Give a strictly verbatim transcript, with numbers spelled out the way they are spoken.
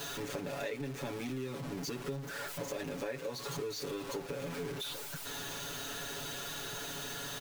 und von der eigenen Familie und Sippe auf eine weitaus größere Gruppe erhöht.